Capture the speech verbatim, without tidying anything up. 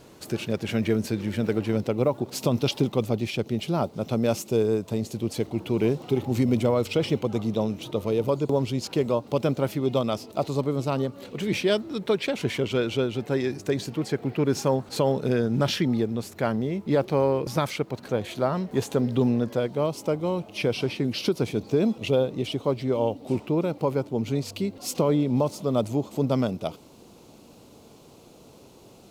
stycznia tysiąc dziewięćset dziewięćdziesiątego dziewiątego roku, stąd też tylko dwadzieścia pięć lat. Natomiast te instytucje kultury, o których mówimy, działały wcześniej pod egidą czy to wojewody łomżyńskiego, potem trafiły do nas. A to zobowiązanie, oczywiście ja to cieszę się, że, że, że te, te instytucje kultury są, są naszymi jednostkami. Ja to zawsze podkreślam. Jestem dumny tego, z tego, cieszę się i szczycę się tym, że jeśli chodzi o kulturę, powiat łomżyński stoi mocno na dwóch fundamentach.